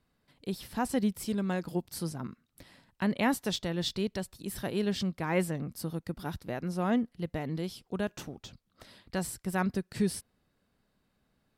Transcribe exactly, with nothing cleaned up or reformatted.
Ich fasse die Ziele mal grob zusammen. An erster Stelle steht, dass die israelischen Geiseln zurückgebracht werden sollen, lebendig oder tot. Das gesamte Küsten